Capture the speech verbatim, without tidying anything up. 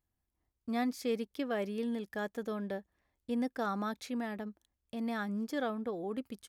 ഞാൻ ശരിയ്ക്ക് വരിയിൽ നിൽക്കാത്തതോണ്ട് ഇന്ന് കാമാക്ഷി മാഡം എന്നെ അഞ്ച് റൗണ്ട് ഓടിപ്പിച്ചു.